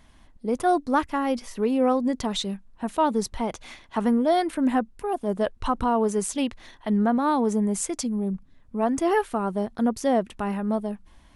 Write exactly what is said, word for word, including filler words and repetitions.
Little black-eyed three-year-old Natasha, her father's pet, having learned from her brother that Papa was asleep and Mamma was in the sitting room, ran to her father unobserved by her mother.